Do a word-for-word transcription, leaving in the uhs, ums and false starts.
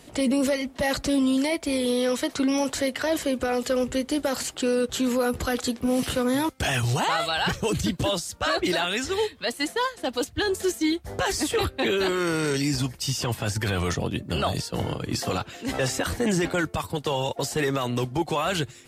Tes nouvelles paires tenues nettes et en fait tout le monde fait grève et pas interrompu parce que tu vois pratiquement plus rien. Ben ouais, bah voilà. On n'y pense pas, mais il a raison. Bah c'est ça, ça pose plein de soucis. Pas sûr que les opticiens fassent grève aujourd'hui. Non, non. Ils sont, ils sont là. Il y a certaines écoles par contre en, en Seine-et-Marne, donc bon courage.